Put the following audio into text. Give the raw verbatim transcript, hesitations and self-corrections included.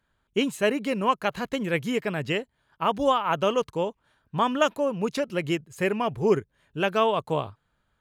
ᱤᱧ ᱥᱟᱹᱨᱤᱜᱮ ᱱᱚᱣᱟ ᱠᱟᱛᱷᱟᱛᱮᱧ ᱨᱟᱹᱜᱤ ᱟᱠᱟᱱᱟ ᱡᱮ ᱟᱵᱚᱣᱟᱜ ᱟᱫᱟᱞᱚᱛ ᱠᱚ ᱢᱟᱢᱞᱟ ᱠᱚ ᱢᱩᱪᱟᱹᱫ ᱞᱟᱹᱜᱤᱫ ᱥᱮᱨᱢᱟ ᱵᱷᱩᱨ ᱞᱟᱜᱟᱣ ᱟᱠᱚᱣᱟ ᱾